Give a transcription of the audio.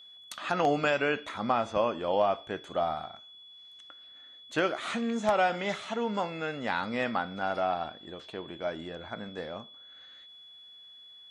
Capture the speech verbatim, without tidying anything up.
한 오매를 담아서 여호와 앞에 두라. 즉 한 사람이 하루 먹는 양의 만나라, 이렇게 우리가 이해를 하는데요.